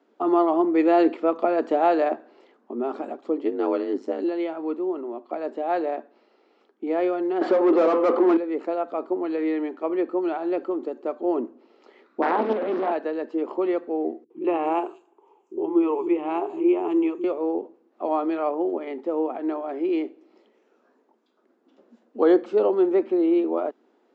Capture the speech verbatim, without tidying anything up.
أمرهم بذلك، فقال تعالى: وما خلقت الجن والإنس إلا ليعبدون. وقال تعالى: يا أيها الناس اعبدوا ربكم الذي خلقكم والذين من قبلكم لعلكم تتقون. وهذه العبادة التي خلقوا لها وأمروا بها هي أن يطيعوا أوامره وينتهوا عن نواهيه ويكثروا من ذكره